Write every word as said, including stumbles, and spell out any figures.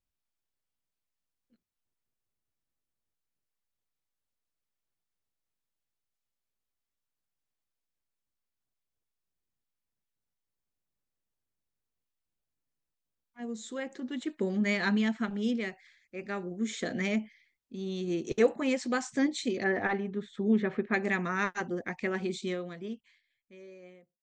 Ah, o Sul é tudo de bom, né? A minha família é gaúcha, né? E eu conheço bastante a- ali do Sul, já fui para Gramado, aquela região ali.